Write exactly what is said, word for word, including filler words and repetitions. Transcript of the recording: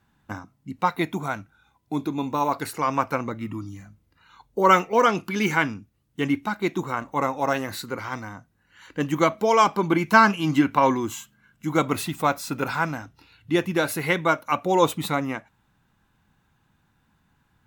Nah, dipakai Tuhan untuk membawa keselamatan bagi dunia. Orang-orang pilihan yang dipakai Tuhan, orang-orang yang sederhana. Dan juga pola pemberitaan Injil Paulus juga bersifat sederhana. Dia tidak sehebat Apolos misalnya.